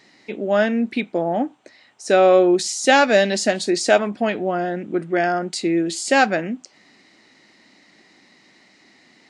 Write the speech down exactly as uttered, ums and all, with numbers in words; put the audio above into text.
one people. So seven, essentially seven point one would round to seven.